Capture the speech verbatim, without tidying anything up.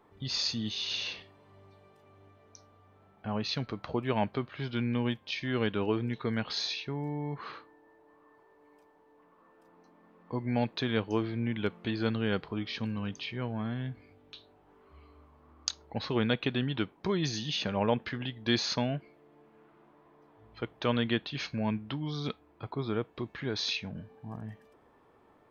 ici. Alors ici on peut produire un peu plus de nourriture et de revenus commerciaux. Augmenter les revenus de la paysannerie et la production de nourriture, ouais. Construire une académie de poésie. Alors l'ordre public descend. Facteur négatif moins douze à cause de la population. Ouais.